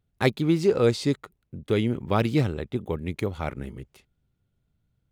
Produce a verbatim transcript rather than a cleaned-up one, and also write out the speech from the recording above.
اکہ وِزِ ٲسِکھ دوٚیمہِ واریاہ لٹہِ گۄڈنِکٮ۪و ہارنٲومٕتۍ۔